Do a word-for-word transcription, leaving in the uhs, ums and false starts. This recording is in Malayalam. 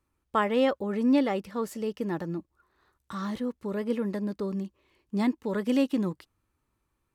പഴയ ഒഴിഞ്ഞ ലൈറ്റ്ഹൗസിലേക്ക് നടന്നു. ആരോ പുറകിൽ ഉണ്ടെന്ന് തോന്നി ഞാൻ പുറകിലേക്ക് നോക്കി.